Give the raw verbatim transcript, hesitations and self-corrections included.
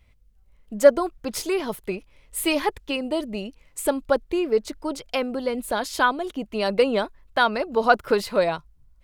ਜਦੋਂ ਪਿਛਲੇ ਹਫ਼ਤੇ ਸਿਹਤ ਕੇਂਦਰ ਦੀ ਸੰਪੱਤੀ ਵਿੱਚ ਕੁੱਝ ਐਂਬੂਲੈਂਸਾਂ ਸ਼ਾਮਲ ਕੀਤੀਆਂ ਗਈਆਂ ਤਾਂ ਮੈਂ ਬਹੁਤ ਖੁਸ਼ ਹੋਇਆ।